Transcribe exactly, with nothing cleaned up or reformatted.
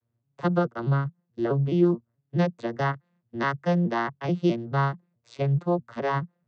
ꯊꯕꯛ ꯑꯃ ꯂꯧꯕꯤꯌꯨ, ꯅꯠꯇ꯭ꯔꯒ ꯅꯥꯀꯟꯗ ꯑꯍꯦꯟꯕ ꯁꯦꯟꯊꯣꯛ ꯈꯔ